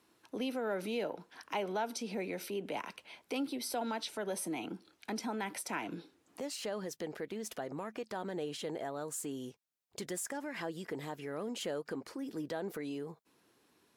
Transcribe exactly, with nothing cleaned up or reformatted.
Leave a review. I love to hear your feedback. Thank you so much for listening. Until next time. This show has been produced by Market Domination, L L C. To discover how you can have your own show completely done for you,